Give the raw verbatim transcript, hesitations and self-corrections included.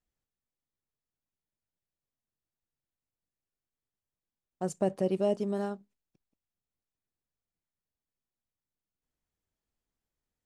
Aspetta, ripetimela.